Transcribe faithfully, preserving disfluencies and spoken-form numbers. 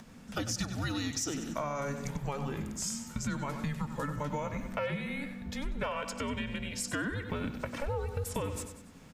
I just get really excited. Uh, my legs, because they're my favorite part of my body. I do not own a mini skirt, but I kind of like this one.